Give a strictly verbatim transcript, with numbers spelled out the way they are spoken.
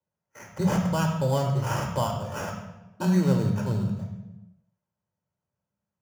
This platform is spotless, really, really clean.